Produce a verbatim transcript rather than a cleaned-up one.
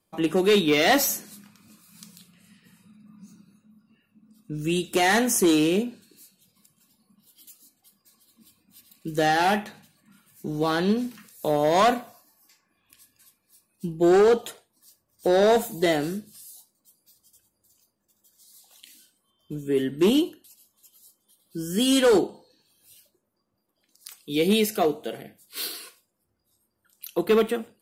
आप लिखोगे yes we can say that one और both of them will be zero. यही इसका उत्तर है। ओके बच्चों,